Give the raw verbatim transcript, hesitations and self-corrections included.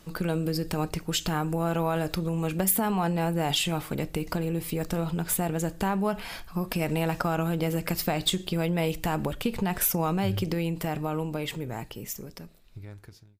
Különböző tematikus táborról tudunk most beszámolni. Az első a fogyatékkal élő fiataloknak szervezett tábor. Akkor kérnélek arra, hogy ezeket fejtsük ki, hogy melyik tábor kiknek szól, melyik időintervallumban és mivel készültök. Igen, köszönjük.